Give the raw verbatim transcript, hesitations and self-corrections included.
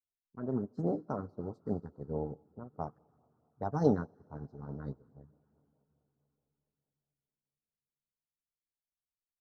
まあでもいちねんかん過ごしてみたけど、なんか、やばいなって感じはないよね。